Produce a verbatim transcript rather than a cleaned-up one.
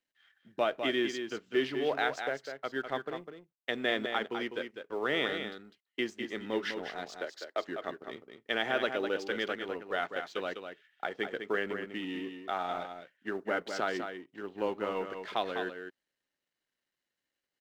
but, but it is, it is the visual aspects, aspects of your company, of your company. And, then and then I believe, I believe that, that brand is the, is the emotional, emotional aspects, aspects of your company. Your company. And I had and like I had a like list. I made like a little graphic. graphic. So like, so like I think I that think branding would be uh, your website, your logo, the color,